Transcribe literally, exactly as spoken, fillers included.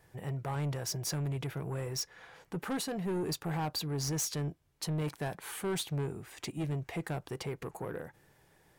and bind us in so many different ways. The person who is perhaps resistant to make that first move, to even pick up the tape recorder,